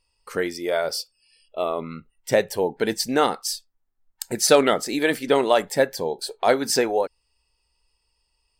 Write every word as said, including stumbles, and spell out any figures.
crazy ass um, TED Talk, but it's nuts. It's so nuts. Even if you don't like TED Talks, I would say watch